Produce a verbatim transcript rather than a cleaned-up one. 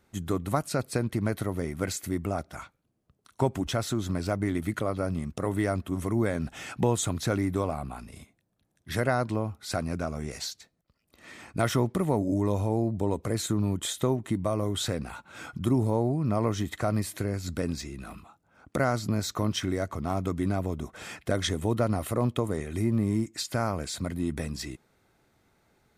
do dvadsaťcentimetrovej vrstvy blata. Kopu času sme zabili vykladaním proviantu v Rouen, bol som celý dolámaný. Žrádlo sa nedalo jesť. Našou prvou úlohou bolo presunúť stovky balov sena, druhou naložiť kanistre s benzínom. Prázdne skončili ako nádoby na vodu, takže voda na frontovej línii stále smrdí benzín.